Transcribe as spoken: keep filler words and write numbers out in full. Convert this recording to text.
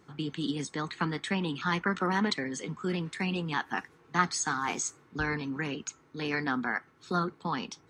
B P E is built from the training hyperparameters including training epoch, batch size, learning rate, layer number, float point,